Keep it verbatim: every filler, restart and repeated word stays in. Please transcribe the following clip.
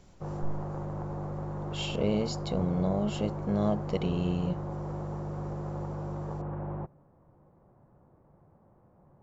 шесть умножить на три